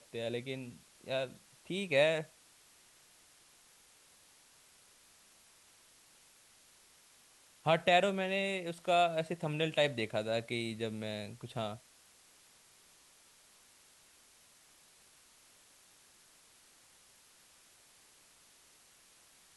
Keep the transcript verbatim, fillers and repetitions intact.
सकते हैं, लेकिन यार ठीक है। हाँ टैरो मैंने उसका ऐसे थंबनेल टाइप देखा था कि जब मैं कुछ, हाँ।